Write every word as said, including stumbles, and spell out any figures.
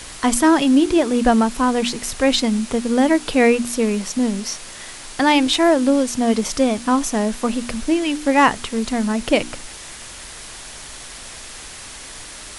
I saw immediately by my father's expression that the letter carried serious news, and I am sure Louis noticed it also, for he completely forgot to return my kick.